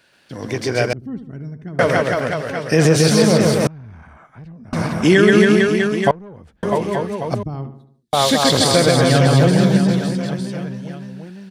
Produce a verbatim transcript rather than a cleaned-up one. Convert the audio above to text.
We'll get to that. First, right on the cover. Cover, cover, cover, cover. Is this, is this, I don't know. Eerie, eerie, eerie, photo of about six or seven young women.